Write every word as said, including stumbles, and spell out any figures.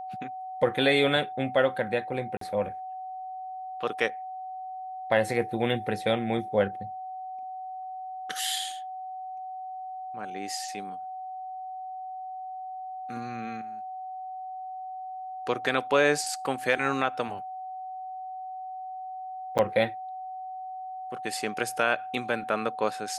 ¿Por qué le dio una- un paro cardíaco a la impresora? Porque Parece que tuvo una impresión muy fuerte. malísimo. Mm, ¿por qué no puedes confiar en un átomo? ¿Por qué? Porque siempre está inventando cosas.